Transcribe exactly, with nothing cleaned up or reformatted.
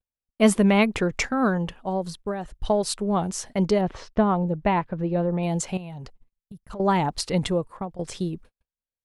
As the magter turned, Ulf's breath pulsed once, and death stung the back of the other man's hand. He collapsed into a crumpled heap.